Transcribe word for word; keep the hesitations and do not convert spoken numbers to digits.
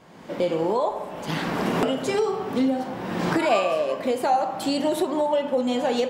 그대로 자, 뒤로 쭉 늘려. 그래. 그래서 뒤로 손목을 보내서 얘